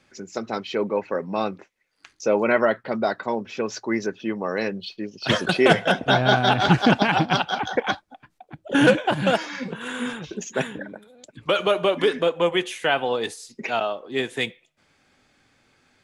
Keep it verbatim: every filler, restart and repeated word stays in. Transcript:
and sometimes she'll go for a month. So whenever I come back home, she'll squeeze a few more in. She's she's a cheater. but, but but but but which travel is uh you think